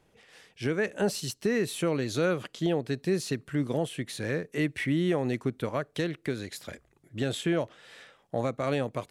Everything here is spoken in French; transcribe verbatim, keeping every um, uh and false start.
Je vais insister sur les œuvres qui ont été ses plus grands succès et puis on écoutera quelques extraits. Bien sûr, on va parler en particulier